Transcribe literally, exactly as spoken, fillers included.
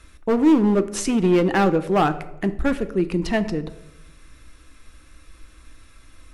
Orune looked seedy and out of luck, and perfectly contented.